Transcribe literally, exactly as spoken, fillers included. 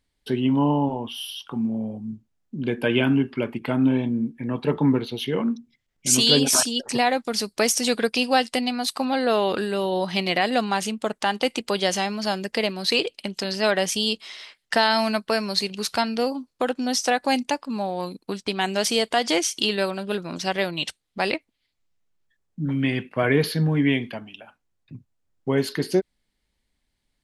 Seguimos como detallando y platicando en, en otra conversación, en otra Sí, llamada. sí, claro, por supuesto. Yo creo que igual tenemos como lo, lo general, lo más importante, tipo ya sabemos a dónde queremos ir. Entonces ahora sí, cada uno podemos ir buscando por nuestra cuenta, como ultimando así detalles y luego nos volvemos a reunir, ¿vale? Me parece muy bien, Camila. Pues que estés